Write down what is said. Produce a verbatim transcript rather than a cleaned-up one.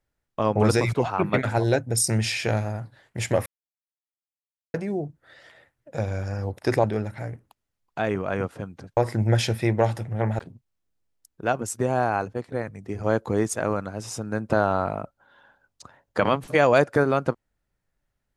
اه، هو مولات زي مفتوحة مول عامة. بمحلات بس مش آه، مش مقفولة دي و... آه وبتطلع دي، يقول لك حاجة، ايوه ايوه فهمتك. تقعد تتمشى فيه براحتك من غير ما حد. لا بس دي على فكرة يعني دي هواية كويسة اوي. انا حاسس ان انت كمان في اوقات كده لو انت